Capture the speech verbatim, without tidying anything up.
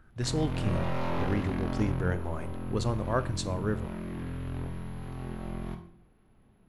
This old camp, the reader will please bear in mind, was on the Arkansas River.